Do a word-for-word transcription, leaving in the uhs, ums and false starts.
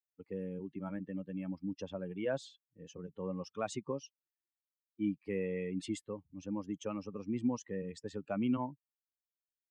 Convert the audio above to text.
porque últimamente no teníamos muchas alegrías, eh, sobre todo en los clásicos, y que, insisto, nos hemos dicho a nosotros mismos que este es el camino,